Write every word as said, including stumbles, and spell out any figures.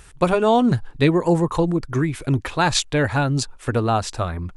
But anon they were overcome with grief and clasped their hands for the last time.